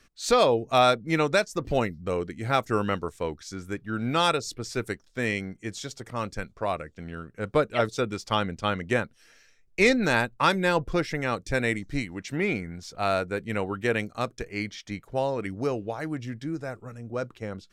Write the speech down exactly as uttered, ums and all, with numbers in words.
So, uh, you know, that's the point, though, that you have to remember, folks, is that you're not a specific thing. It's just a content product. And you're, but I've said this time and time again. In that, I'm now pushing out ten eighty p, which means uh, that, you know, we're getting up to H D quality. Will, why would you do that running webcams?